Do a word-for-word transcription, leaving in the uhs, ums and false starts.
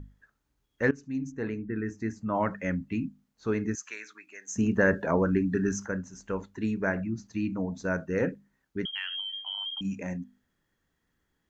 Else means the linked list is not empty. So in this case, we can see that our linked list consists of three values, three nodes are there with E and